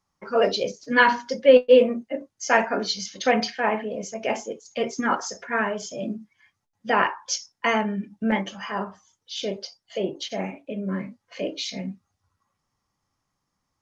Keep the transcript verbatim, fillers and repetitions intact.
psychologist, and after being a psychologist for twenty-five years, I guess it's it's not surprising that um, mental health should feature in my fiction.